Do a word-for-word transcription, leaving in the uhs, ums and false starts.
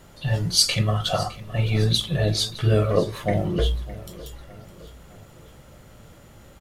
and schemata are used as plural forms.